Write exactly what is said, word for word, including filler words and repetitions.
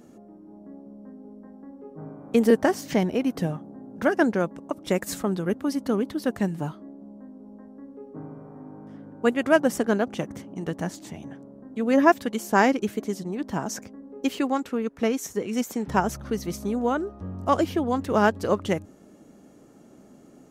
In the TaskChain editor, drag and drop objects from the repository to the Canva. When you drag a second object in the TaskChain, you will have to decide if it is a new task, if you want to replace the existing task with this new one, or if you want to add the object.